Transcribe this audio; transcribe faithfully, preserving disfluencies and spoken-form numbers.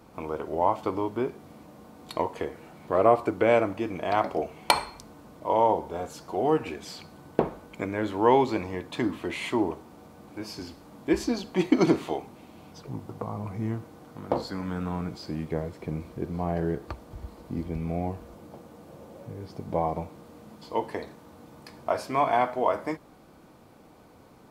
I'll let it waft a little bit. Okay, right off the bat I'm getting apple. Oh, that's gorgeous. And there's rose in here too, for sure. This is this is beautiful. Let's move the bottle here. I'm gonna zoom in on it so you guys can admire it even more. There's the bottle. Okay, I smell apple. I think